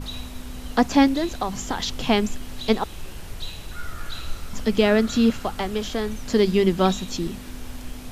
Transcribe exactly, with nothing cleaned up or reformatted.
Attendance of such camps and a guarantee for admission to the university.